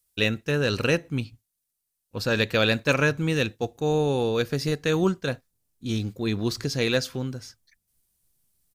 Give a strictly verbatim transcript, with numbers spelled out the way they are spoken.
equivalente del Redmi. O sea, el equivalente Redmi del Poco F siete Ultra. Y, y busques ahí las fundas.